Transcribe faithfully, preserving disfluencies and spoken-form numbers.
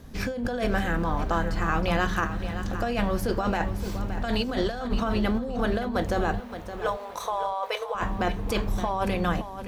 ขึ้นก็เลยมาหาหมอตอนเช้าเนี่ยแหละค่ะก็ยังรู้สึกว่าแบบตอนนี้เหมือนเริ่มพอมีน้ำมูกมันเริ่มเหมือนจะแบบลงคอเป็นหวัดแบบเจ็บคอหน่อยๆ